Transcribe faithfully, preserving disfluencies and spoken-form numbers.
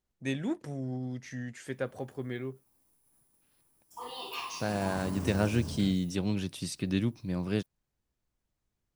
Des loops ou tu, tu fais ta propre mélo? Bah, il y a des rageux qui diront que j'utilise que des loops, mais en vrai,